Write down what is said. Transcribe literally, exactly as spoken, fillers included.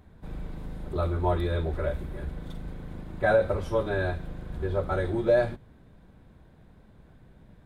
la memòria democràtica. Cada persona desapareguda